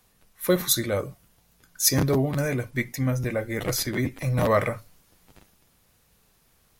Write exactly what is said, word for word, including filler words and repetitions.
Fue fusilado, siendo una de las víctimas de la Guerra Civil en Navarra.